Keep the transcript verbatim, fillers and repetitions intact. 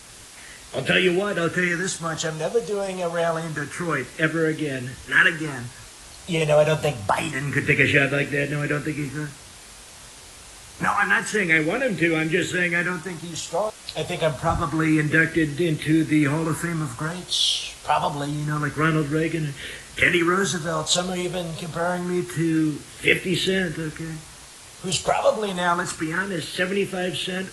I'll tell you what, I'll tell you this much. I'm never doing a rally in Detroit ever again. Not again. You know, I don't think Biden could take a shot like that. No, I don't think he could. No, I'm not saying I want him to. I'm just saying I don't think he's strong. I think I'm probably inducted into the Hall of Fame of Greats. Probably, you know, like Ronald Reagan and Teddy Roosevelt. Some are even comparing me to fifty cent, okay? Who's probably now, let's be honest, seventy-five cent